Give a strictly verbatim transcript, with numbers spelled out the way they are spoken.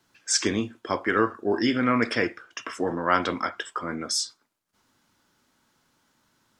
skinny, popular, or even on a cape to perform a random act of kindness.